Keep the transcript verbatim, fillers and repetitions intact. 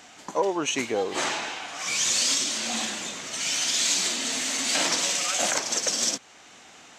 Over she goes.